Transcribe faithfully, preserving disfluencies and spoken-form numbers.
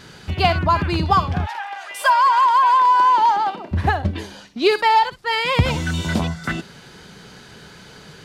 get what we want. So you better think